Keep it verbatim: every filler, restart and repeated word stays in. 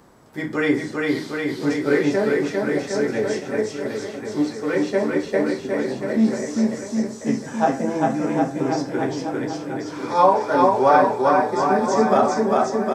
Vibration, vibration, vibration, it's happening during this. How and why? It's